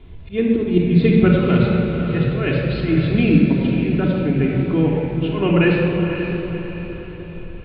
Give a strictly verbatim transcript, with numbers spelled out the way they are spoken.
ciento dieciséis personas, esto es seis mil ochocientos treinta y cinco son hombres